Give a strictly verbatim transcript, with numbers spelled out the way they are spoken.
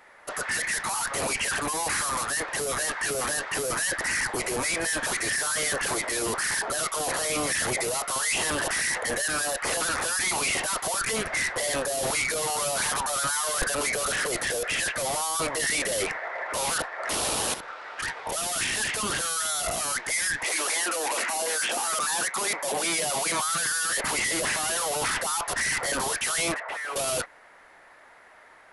six o'clock, and we just move from event to event to event to event. We do maintenance, we do science, we do medical things, we do operations, and then at seven thirty we stop working, and uh, we go uh, have about an hour, and then we go to sleep. So it's just a long, busy day. Over. Well, our systems are, uh, are geared to handle the fires automatically, but we uh, we monitor. If we see a fire, we'll stop, and we're trained to uh,